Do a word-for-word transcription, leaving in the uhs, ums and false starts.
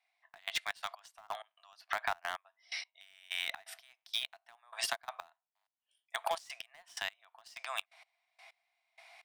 A gente começou a gostar um do outro pra caramba. E aí fiquei aqui até o meu visto acabar. Eu consegui nessa aí, eu consegui um